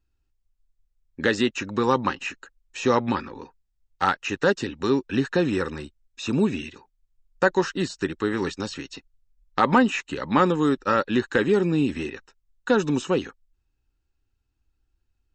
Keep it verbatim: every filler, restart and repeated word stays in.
Газетчик был обманщик, все обманывал, а читатель был легковерный, всему верил. Так уж истори повелось на свете. Обманщики обманывают, а легковерные верят. Каждому свое.